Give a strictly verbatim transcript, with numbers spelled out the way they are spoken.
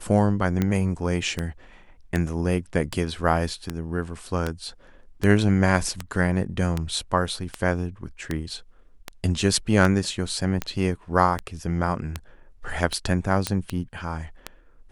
formed by the main glacier and the lake that gives rise to the river floods, there's a massive granite dome sparsely feathered with trees. And just beyond this Yosemite rock is a mountain, perhaps ten thousand feet high,